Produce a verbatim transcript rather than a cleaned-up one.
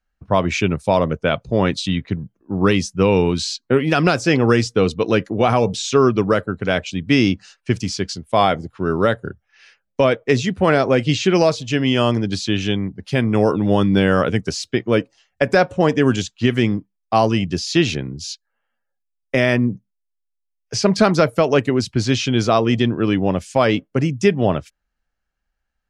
probably shouldn't have fought him at that point. So you could erase those. I'm not saying erase those, but like how absurd the record could actually be, fifty-six and five, the career record. But as you point out, like he should have lost to Jimmy Young in the decision. The Ken Norton one there. I think the spin, like at that point, they were just giving Ali decisions. And sometimes I felt like it was positioned as Ali didn't really want to fight, but he did want to fight.